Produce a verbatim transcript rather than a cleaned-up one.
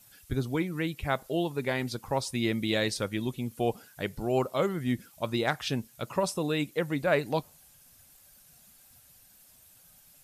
because we recap all of the games across the N B A. So if you're looking for a broad overview of the action across the league every day, Locked